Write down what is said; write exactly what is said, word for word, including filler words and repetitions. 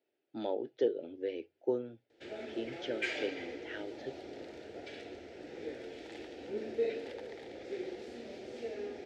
Mẫu tượng về quân khiến cho Trình thao thức.